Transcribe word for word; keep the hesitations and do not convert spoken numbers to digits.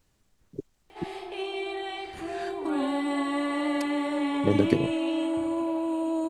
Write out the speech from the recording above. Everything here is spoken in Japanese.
連だけど。